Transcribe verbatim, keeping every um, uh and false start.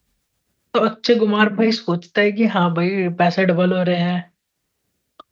तो अक्षय कुमार भाई सोचता है कि हाँ भाई पैसे डबल हो रहे हैं।